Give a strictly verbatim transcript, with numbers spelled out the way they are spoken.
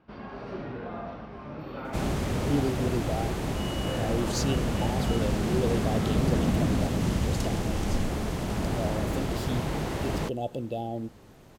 Really, really bad. Uh, we've seen in the past where they're really bad games and then coming back and just dominate. Uh, I think the Heat, it's been up and down